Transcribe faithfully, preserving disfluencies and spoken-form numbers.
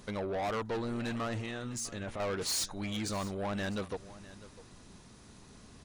a water balloon in my hands, and if I were to squeeze on one end of the